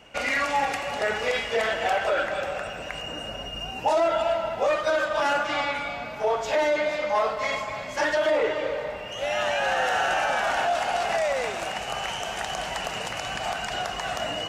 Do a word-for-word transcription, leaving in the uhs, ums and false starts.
Nothing can happen. Vote Workers' Party for change on this Saturday.